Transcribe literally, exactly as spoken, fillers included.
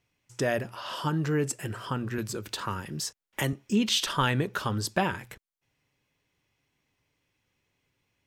dead hundreds and hundreds of times, and each time it comes back.